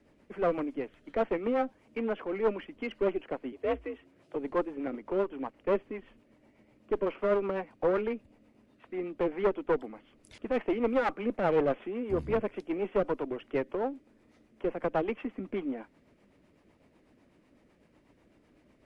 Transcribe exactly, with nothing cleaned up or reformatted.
οι φιλαρμονικές. Η κάθε μία είναι ένα σχολείο μουσικής που έχει τους καθηγητές της, το δικό της δυναμικό, τους μαθητές της και προσφέρουμε όλοι στην παιδεία του τόπου μας. Κοιτάξτε, είναι μια απλή παρέλαση η οποία θα ξεκινήσει από τον Μποσκέτο και θα καταλήξει στην Πίνια.